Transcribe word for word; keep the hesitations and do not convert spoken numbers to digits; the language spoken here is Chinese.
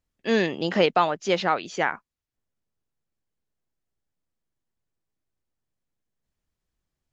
嗯，您可以帮我介绍一下。